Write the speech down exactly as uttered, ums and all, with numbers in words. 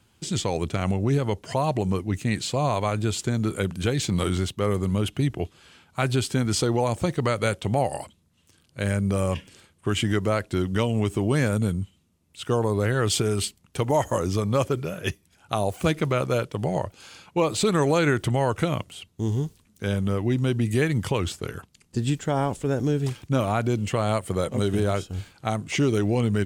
business all the time. When we have a problem that we can't solve, I just tend to, Jason knows this better than most people, I just tend to say, well, I'll think about that tomorrow. And, uh, of course, you go back to Going with the Wind, and Scarlett O'Hara says, tomorrow is another day. I'll think about that tomorrow. Well, sooner or later, tomorrow comes. Mm-hmm. And uh, we may be getting close there. Did you try out for that movie? No, I didn't try out for that okay, movie. I, I'm sure they wanted me